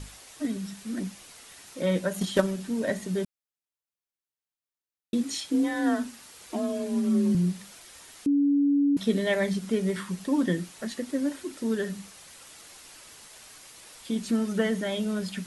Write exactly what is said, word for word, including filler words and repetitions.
Exatamente. É, eu assistia muito S B T e tinha um... aquele negócio de T V Futura. Acho que é T V Futura. Que tinha uns desenhos, tipo,